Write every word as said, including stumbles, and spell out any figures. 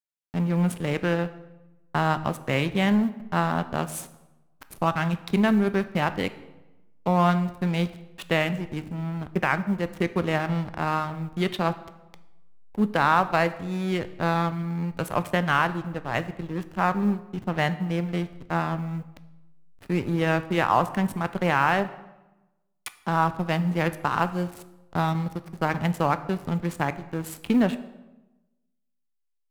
ein junges Label äh, aus Belgien, äh, das vorrangig Kindermöbel fertigt. Und für mich stellen sie diesen Gedanken der zirkulären ähm, Wirtschaft gut dar, weil sie ähm, das auf sehr naheliegende Weise gelöst haben. Sie verwenden nämlich ähm, für, ihr, für ihr Ausgangsmaterial, äh, verwenden sie als Basis ähm, sozusagen entsorgtes und recyceltes Kinderspiel.